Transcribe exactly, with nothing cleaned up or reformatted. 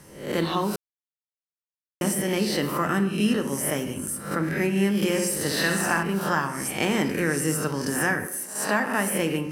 and hope destination for unbeatable savings, from premium gifts to show-stopping flowers and irresistible desserts. Start by saving